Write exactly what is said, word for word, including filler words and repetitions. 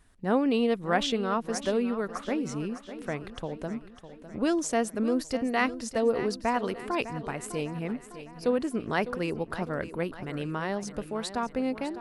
No need of rushing off as though you were crazy, Frank told them. Will says the moose didn't act as though it was badly frightened by seeing him, so it isn't likely it will cover a great many miles before stopping again.